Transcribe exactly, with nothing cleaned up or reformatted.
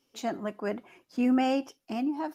liquid humate, and you have